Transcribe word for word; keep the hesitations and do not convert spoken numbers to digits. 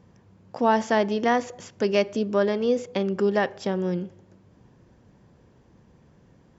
Quesadillas Spaghetti Bolognese and Gulab Jamun